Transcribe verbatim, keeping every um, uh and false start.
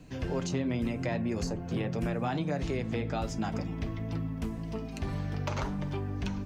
और छः महीने कैद भी हो सकती है। तो मेहरबानी करके फेक कॉल्स ना करें।